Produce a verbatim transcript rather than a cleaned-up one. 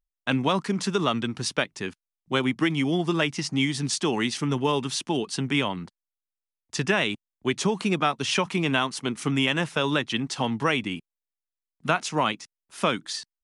and welcome to the London Perspective, where we bring you all the latest news and stories from the world of sports and beyond. Today, we're talking about the shocking announcement from the N F L legend Tom Brady. That's right, folks,